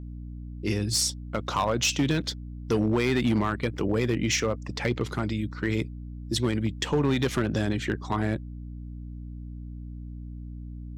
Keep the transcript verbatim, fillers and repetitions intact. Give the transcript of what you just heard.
is a college student, the way that you market, the way that you show up, the type of content you create is going to be totally different than if your client